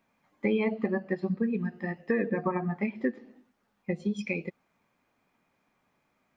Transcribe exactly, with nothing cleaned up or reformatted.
Teie ettevõttes on põhimõte, et töö peab olema tehtud ja siis käid